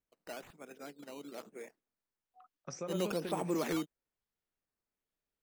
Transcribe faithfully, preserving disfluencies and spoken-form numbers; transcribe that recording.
بتاع اسف على الازعاج من اوله لاخره يعني، اصلا انا لانه كان شفت ان صاحبه الوحيد.